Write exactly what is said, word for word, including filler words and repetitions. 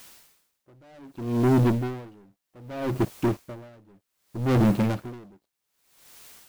Подайте, люди Божии, подайте в салате, и боденьки на хлебец.